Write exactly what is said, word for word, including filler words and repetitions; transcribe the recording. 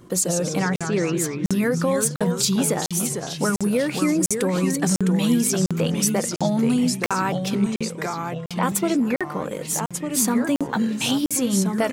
episode in our series, Miracles of Jesus, where we are hearing stories of amazing things that only God can do. That's what a miracle is. Something amazing that